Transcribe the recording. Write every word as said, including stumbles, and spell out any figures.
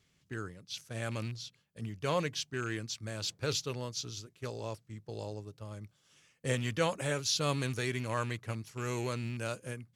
experience famines, and you don't experience mass pestilences that kill off people all of the time, and you don't have some invading army come through and uh, and